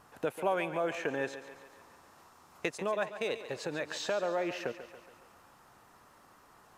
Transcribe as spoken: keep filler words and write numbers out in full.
the flowing motion is, it's not a hit, it's an acceleration.